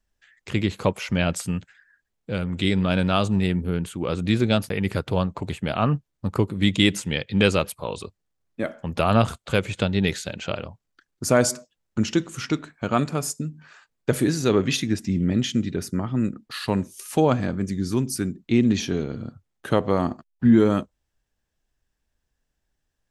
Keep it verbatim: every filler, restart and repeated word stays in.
kriege ich Kopfschmerzen, ähm, gehen meine Nasennebenhöhlen zu. Also diese ganzen Indikatoren gucke ich mir an und gucke, wie geht es mir in der Satzpause. Ja. Und danach treffe ich dann die nächste Entscheidung. Das heißt, ein Stück für Stück herantasten. Dafür ist es aber wichtig, dass die Menschen, die das machen, schon vorher, wenn sie gesund sind, ähnliche Körperspür